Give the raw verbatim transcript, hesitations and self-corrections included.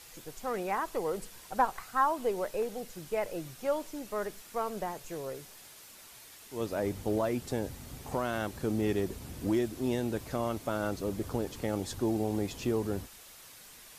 attorney afterwards about how they were able to get a guilty verdict from that jury. It was a blatant crime committed within the confines of the Clinch County School on these children.